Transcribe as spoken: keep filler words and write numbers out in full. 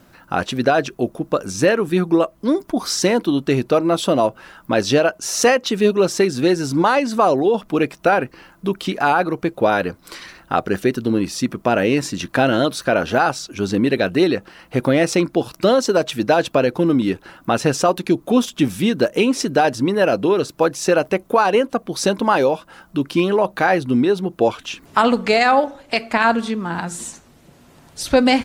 A atividade ocupa zero vírgula um por cento do território nacional, mas gera sete vírgula seis vezes mais valor por hectare do que a agropecuária. A prefeita do município paraense de Canaã dos Carajás, Josemira Gadelha, reconhece a importância da atividade para a economia, mas ressalta que o custo de vida em cidades mineradoras pode ser até quarenta por cento maior do que em locais do mesmo porte. Aluguel é caro demais. Supermercado